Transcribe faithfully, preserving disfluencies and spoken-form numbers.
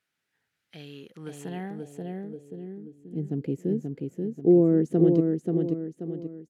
a listener, a listener, listener, in some cases, in some cases, or someone, or to, someone, or to, someone to.